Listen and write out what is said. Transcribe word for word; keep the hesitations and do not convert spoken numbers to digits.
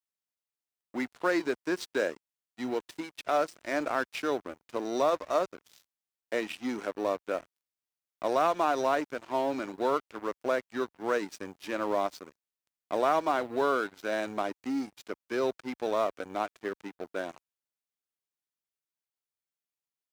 We pray that this day you will teach us and our children to love others as you have loved us. Allow my life at home and work to reflect your grace and generosity. Allow my words and my deeds to build people up and not tear people down.